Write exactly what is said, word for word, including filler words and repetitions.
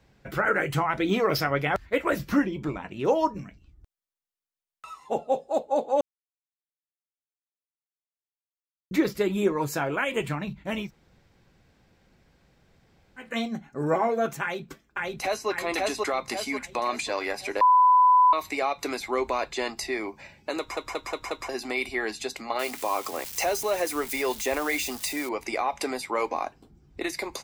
A prototype a year or so ago, it was pretty bloody ordinary. Just a year or so later, Johnny, and he... Then roll the tape. A Tesla kind of just dropped a huge bombshell yesterday. Off the Optimus Robot Gen two, and the pl pl pl pl pl has made here is just mind-boggling. Tesla has revealed Generation two of the Optimus Robot. It is complete.